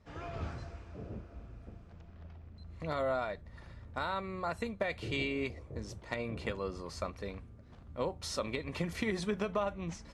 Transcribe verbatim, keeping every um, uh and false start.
Alright. Um, I think back here is painkillers or something. Oops, I'm getting confused with the buttons.